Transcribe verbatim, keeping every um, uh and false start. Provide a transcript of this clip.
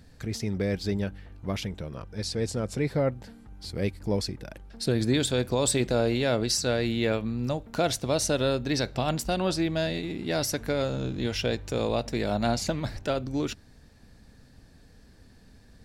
Kristīna Bērziņa Vašingtonā. Es sveicināts, Rihard. Sveiki, klausītāji! Sveiks, Dievs, sveiki, klausītāji! Jā, visai nu, karsta vasara drīzāk pārnestā nozīmē, jāsaka, jo šeit Latvijā neesam tādu gluži